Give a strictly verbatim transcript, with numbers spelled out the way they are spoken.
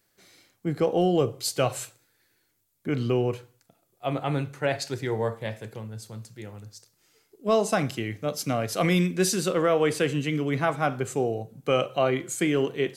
We've got all the stuff. Good Lord. I'm I'm impressed with your work ethic on this one, to be honest. Well, thank you. That's nice. I mean, this is a railway station jingle we have had before, but I feel it